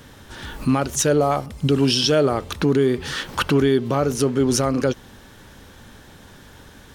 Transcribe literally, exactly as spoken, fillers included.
Marcela Drużdżela, który, który bardzo był zaangażowany